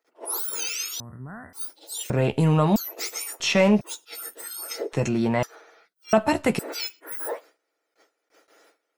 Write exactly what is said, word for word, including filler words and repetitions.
in una mu- cento sterline. La parte che